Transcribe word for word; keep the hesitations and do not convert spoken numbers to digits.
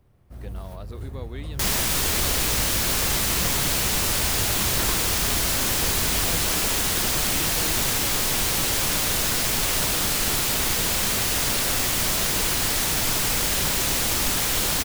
Genau, also über Williams.